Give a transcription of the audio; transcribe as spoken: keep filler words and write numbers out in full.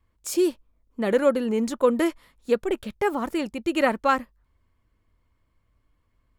சீ, நடுரோட்டில் நின்று கொண்டு எப்படி கெட்ட வார்த்தையில் திட்டுகிறார் பார்.